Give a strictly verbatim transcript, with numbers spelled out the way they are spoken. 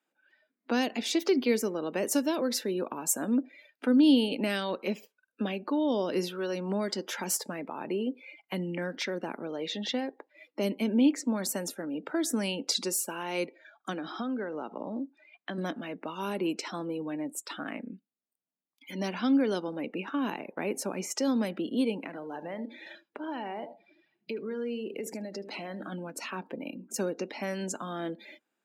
But I've shifted gears a little bit. So if that works for you, awesome. For me now, if my goal is really more to trust my body and nurture that relationship, then it makes more sense for me personally to decide on a hunger level and let my body tell me when it's time. And that hunger level might be high, right? So I still might be eating at eleven, but it really is going to depend on what's happening. So it depends on